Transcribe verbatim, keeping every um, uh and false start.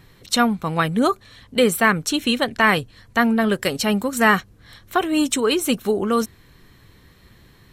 trong và ngoài nước để giảm chi phí vận tải, tăng năng lực cạnh tranh quốc gia, phát huy chuỗi dịch vụ logistics